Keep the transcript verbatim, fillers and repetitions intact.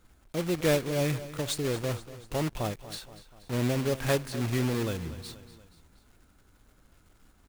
Over Gateway, across the river, upon pikes, were a number of heads and human limbs.